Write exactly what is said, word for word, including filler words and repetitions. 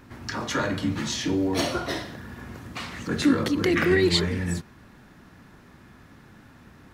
I'll try to keep it short. But you're up late anyway, and it's